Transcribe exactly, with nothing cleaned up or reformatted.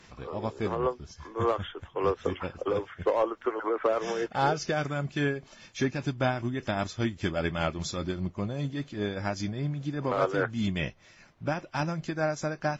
آقا خیلی ببخشید خلاص حالا سوالتون رو بفرمایید. عرض کردم که شرکت برق روی قرض‌هایی که برای مردم صادر میکنه یک هزینه‌ای میگیره بابت بیمه. بعد الان که در اثر قطع